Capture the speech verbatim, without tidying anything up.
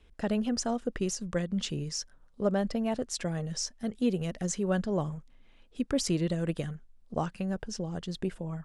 cutting himself a piece of bread and cheese, lamenting at its dryness, and eating it as he went along, he proceeded out again, locking up his lodge as before.